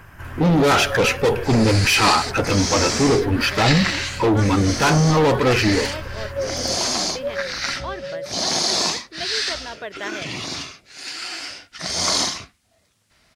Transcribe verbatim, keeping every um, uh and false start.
Un gas que es pot condensar a temperatura constant augmentant-ne la pressió. पड़ता है।